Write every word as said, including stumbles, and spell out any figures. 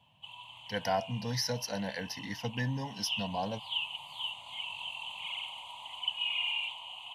Der Datendurchsatz einer L T E-Verbindung ist normalerweise